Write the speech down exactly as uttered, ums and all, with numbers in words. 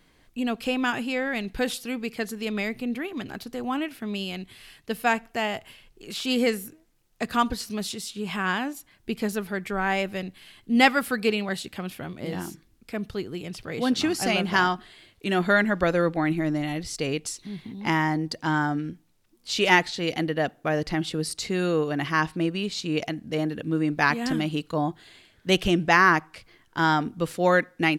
you know, came out here and pushed through because of the American dream. And that's what they wanted from me. And the fact that she has accomplished as much as she has because of her drive and never forgetting where she comes from is yeah. completely inspirational. When she was saying how, you know, her and her brother were born here in the United States, mm-hmm. and um, she actually ended up, by the time she was two and a half, maybe, she and they ended up moving back yeah. to Mexico. They came back um, before ni-